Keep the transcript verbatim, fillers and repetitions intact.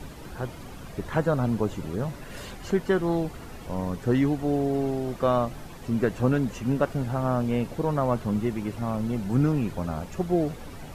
타, 타전한 것이고요. 실제로 어, 저희 후보가 그러니까 저는 지금 같은 상황에 코로나와 경제위기 상황에 무능이거나 초보